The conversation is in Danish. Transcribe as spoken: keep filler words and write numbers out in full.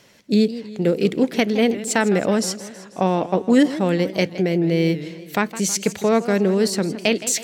i et ukendt land sammen med os, og, og udholde, at man øh, faktisk skal prøve at gøre noget, som alt